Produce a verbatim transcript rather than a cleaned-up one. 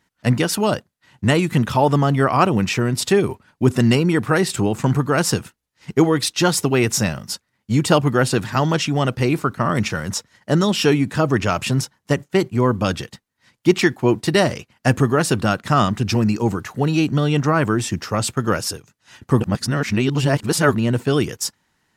And guess what? Now you can call them on your auto insurance too with the Name Your Price tool from Progressive. It works just the way it sounds. You tell Progressive how much you want to pay for car insurance, and they'll show you coverage options that fit your budget. Get your quote today at Progressive dot com to join the over twenty-eight million drivers who trust Progressive. Progressive and affiliates.